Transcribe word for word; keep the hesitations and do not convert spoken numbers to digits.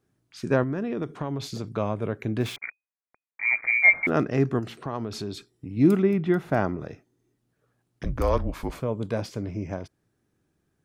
See, there are many of the promises of God that are conditional on Abram's promises. You lead your family, and God will fulfill the destiny he has.